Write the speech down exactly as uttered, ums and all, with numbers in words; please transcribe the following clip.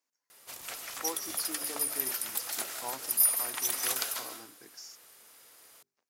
Forty-two delegations took part in the Heidelberg Paralympics.